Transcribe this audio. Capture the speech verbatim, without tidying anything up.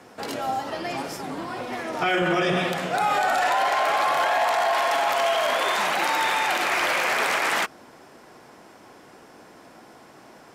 Hi, everybody.